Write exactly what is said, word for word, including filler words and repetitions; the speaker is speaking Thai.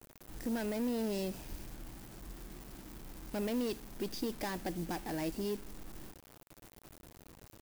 คือมันไม่มีมันไม่มีวิธีการปฏิบัติอะไรที่